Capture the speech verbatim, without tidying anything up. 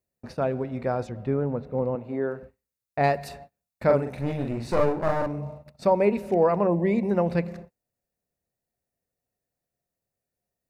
I'm excited what you guys are doing, what's going on here at Covenant Community. So um, Psalm eighty-four, I'm going to read and then I'll take